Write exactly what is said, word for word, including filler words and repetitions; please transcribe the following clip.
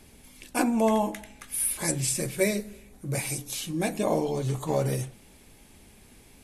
اما فلسفه و حکمت آغاز کار